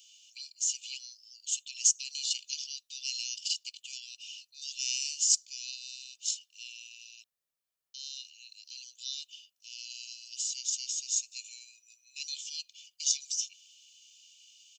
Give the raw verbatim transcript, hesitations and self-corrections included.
Oui, c'est vient au sud de l'Espagne et j'ai adoré l'architecture mauresque, euh, à l'Hongrie. Euh, c'est c'est- c'est- c'est des vues magnifiques. Et j'ai aussi